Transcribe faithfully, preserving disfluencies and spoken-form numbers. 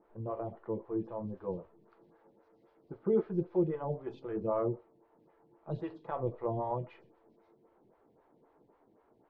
and not have to go put it on the gun. The proof of the pudding, obviously though, as it's camouflage,